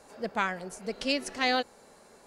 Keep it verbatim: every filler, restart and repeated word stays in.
the parents. The kids kind of